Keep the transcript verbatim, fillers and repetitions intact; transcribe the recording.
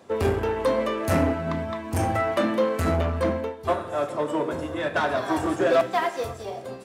好，要抽出我们今天的大奖住宿券了。佳姐姐，